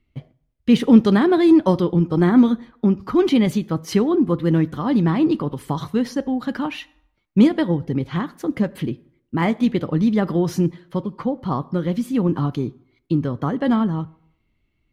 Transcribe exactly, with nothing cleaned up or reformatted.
Bist Unternehmerin oder Unternehmer und kommst in eine Situation, wo du eine neutrale Meinung oder Fachwissen brauchen kannst? Wir beraten mit Herz und Köpfli. Melde dich bei der Olivia Grossen von der Co-Partner Revision A G in der Dalbenanlage.